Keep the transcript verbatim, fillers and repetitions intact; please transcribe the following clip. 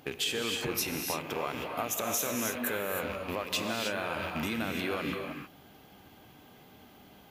de cel puțin patru ani. Asta înseamnă că vaccinarea din avion